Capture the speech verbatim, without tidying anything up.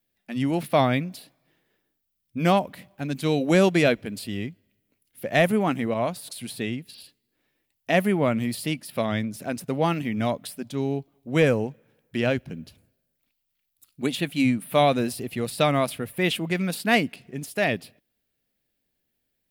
and you will find. Knock, and the door will be open to you. For everyone who asks receives. Everyone who seeks finds, and to the one who knocks, the door will be opened. Which of you fathers, if your son asks for a fish, will give him a snake instead?